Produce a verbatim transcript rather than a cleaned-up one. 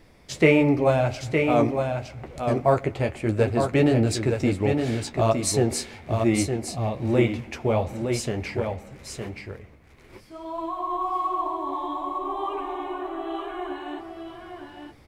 stained glass, stained um, glass, um, and architecture that has been in this cathedral, in this cathedral uh, since uh, the since, uh, late twelfth century. century.